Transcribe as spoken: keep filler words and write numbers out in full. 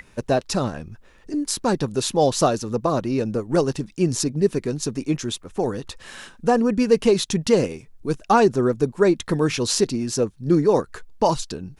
At that time, in spite of the small size of the body and the relative insignificance of the interest before it, than would be the case today with either of the great commercial cities of New York, Boston,